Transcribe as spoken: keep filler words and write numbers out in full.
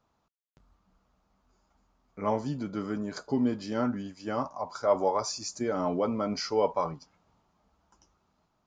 L'envie de devenir comédien lui vient après avoir assisté à un one-man show à Paris.